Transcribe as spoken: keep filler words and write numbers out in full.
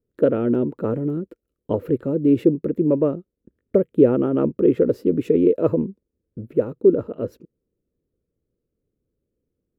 कराणां कारणात् आफ्रिकादेशं प्रति मम ट्रक्यानानां प्रेषणस्य विषये अहं व्याकुलः अस्मि।